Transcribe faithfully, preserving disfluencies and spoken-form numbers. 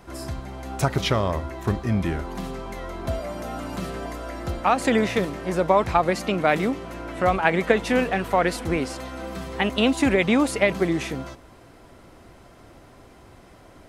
Takachar from India. Our solution is about harvesting value from agricultural and forest waste and aims to reduce air pollution.